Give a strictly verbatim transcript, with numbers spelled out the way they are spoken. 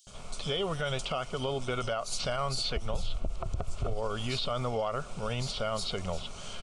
Today we're going to talk a little bit about sound signals for use on the water, marine sound signals.